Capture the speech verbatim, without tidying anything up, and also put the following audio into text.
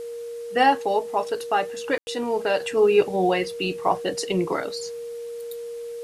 Therefore, profit by prescription will virtually always be profit in gross.